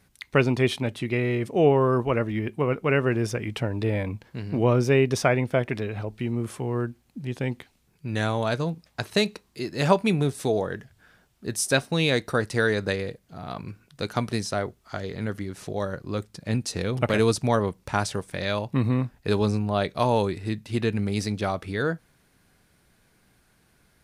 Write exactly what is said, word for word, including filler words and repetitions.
presentation that you gave or whatever you whatever it is that you turned in mm-hmm. was a deciding factor? Did it help you move forward, do you think? No, I don't. I think it, it helped me move forward. It's definitely a criteria they um, the companies I, I interviewed for looked into, okay. but it was more of a pass or fail. Mm-hmm. It wasn't like, oh, he, he did an amazing job here.